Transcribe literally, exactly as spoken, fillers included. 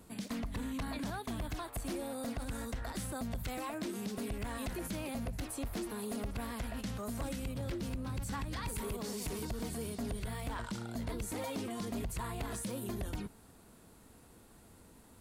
And all the party, oh, gas up the Ferrari in the ride. You think say every pretty face, now you're right. But for you don't be my type. Say booty, say booty, say booty, lie. Them say you know they tired, say you love me.